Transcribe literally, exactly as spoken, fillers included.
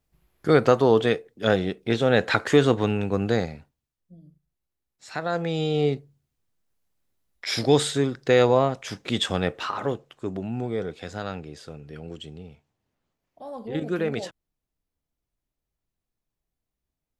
그 나도 어제 야, 예- 예전에 다큐에서 본 건데 음. 사람이 죽었을 때와 죽기 전에 바로 그 몸무게를 계산한 게 있었는데 연구진이 아, 나 그런 거 본 거 같아. 일 그램이